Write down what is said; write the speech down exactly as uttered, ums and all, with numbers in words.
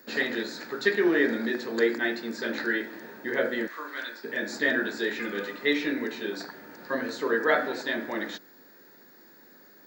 changes, particularly in the mid to late nineteenth century. You have the improvement and standardization of education, which is, from a historiographical standpoint,